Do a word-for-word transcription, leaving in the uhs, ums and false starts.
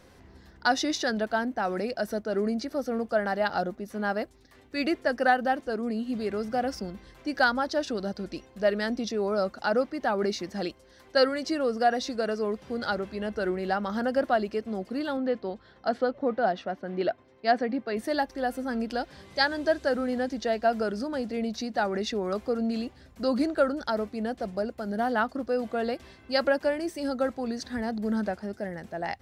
आशिष चंद्रकांत तावडे असं तरुणींची फसवणूक करणाऱ्या आरोपीचं नाव आहे। पीडित तक्रारदार तरुणी ही बेरोजगार असून ती कामाच्या शोधात होती। दरम्यान तिची ओळख आरोपी तावडेशी झाली। तरुणीची रोजगाराची गरज ओळखून आरोपीनं तरुणीला महानगरपालिकेत नोकरी लावून देतो असं खोटं आश्वासन दिलं। यासाठी पैसे लागतील असं सांगितलं। त्यानंतर तरुणीनं तिच्या एका गरजू मैत्रिणीची तावडेशी ओळख करून दिली। दोघींकडून आरोपीनं तब्बल पंधरा लाख रुपये उकळले। या प्रकरणी सिंहगड पोलीस ठाण्यात गुन्हा दाखल करण्यात आला आहे।